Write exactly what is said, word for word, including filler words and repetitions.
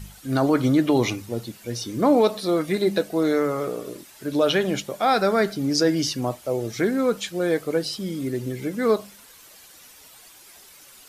налоги не должен платить в России. Ну вот ввели такое предложение, что а давайте независимо от того, живет человек в России или не живет,